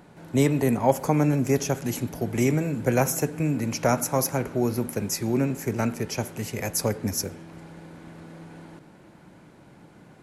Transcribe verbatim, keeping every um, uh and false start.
Neben den aufkommenden wirtschaftlichen Problemen belasteten den Staatshaushalt hohe Subventionen für landwirtschaftliche Erzeugnisse.